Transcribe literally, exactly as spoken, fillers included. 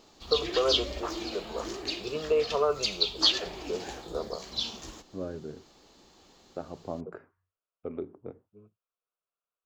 Tabii sana beklediğim yapılan. Green Day falan dinliyordum. Ama. Vay be. Daha punk ağırlıklı.